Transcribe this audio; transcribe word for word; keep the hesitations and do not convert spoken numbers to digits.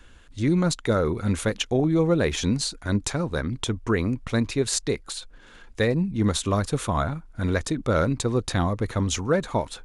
You must go and fetch all your relations and tell them to bring plenty of sticks. Then you must light a fire and let it burn till the tower becomes red hot.